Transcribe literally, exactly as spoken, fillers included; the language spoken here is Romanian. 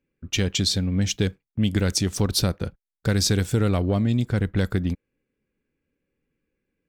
ceea ce se numește migrație forțată, care se referă la oamenii care pleacă din